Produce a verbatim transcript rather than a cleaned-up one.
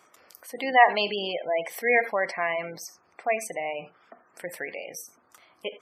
So do that maybe like three or four times, twice a day, for three days. It